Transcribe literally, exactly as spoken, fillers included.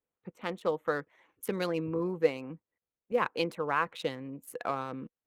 potential for some really moving, yeah, interactions, um